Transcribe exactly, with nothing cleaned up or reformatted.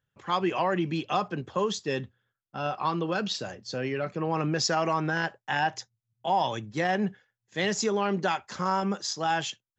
probably already be up and posted uh, on the website. So you're not going to want to miss out on that at all. Again, fantasy alarm dot com slash